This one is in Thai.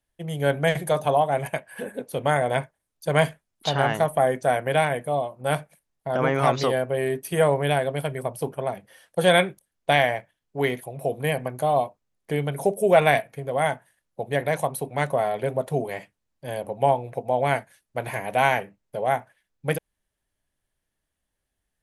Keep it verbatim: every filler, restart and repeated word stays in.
ที่มีเงินแม่งก็ทะเลาะกันนะส่วนมากอะนะใช่ไหมค่าใช่น้ำค่าไฟจ่ายไม่ได้ก็นะพาก็ลูกพาไม่มีความสุขเมียไปเที่ยวไม่ได้ก็ไม่ค่อยมีความสุขเท่าไหร่เพราะฉะนั้นแต่เวทของผมเนี่ยมันก็คือมันควบคู่กันแหละเพียงแต่ว่าผมอยากได้ความสุขมากกว่าเรื่องวัตถุไงเออผมมองผมมองว่ามันหาได้แต่ว่า